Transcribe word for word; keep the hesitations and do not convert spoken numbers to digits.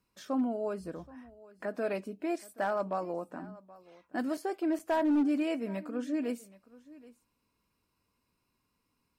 большому озеру, которое теперь стало болотом. Над высокими старыми деревьями кружились